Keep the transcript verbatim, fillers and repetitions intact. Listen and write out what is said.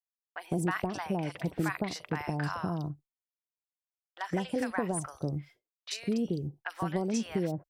when his, when his back, back leg had been, been fractured by a car. car. Luckily, Luckily for Rascal, Judy, a volunteer